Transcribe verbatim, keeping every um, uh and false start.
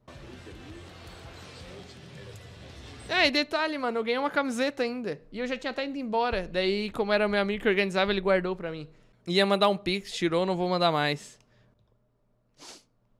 É, e detalhe, mano, eu ganhei uma camiseta ainda. E eu já tinha até ido embora. Daí, como era meu amigo que organizava, ele guardou pra mim. Ia mandar um pix, tirou, não vou mandar mais.